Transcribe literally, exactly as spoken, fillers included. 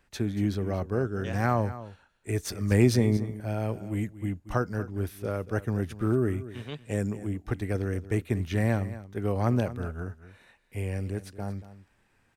to use a raw burger. Yeah. Now it's amazing. Uh, we, we partnered with uh, Breckenridge Brewery, mm-hmm. and we put together a bacon jam to go on that burger, and it's gone